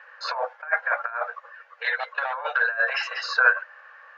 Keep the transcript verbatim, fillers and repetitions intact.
sont pas capables et lui demandent de la laisser seule.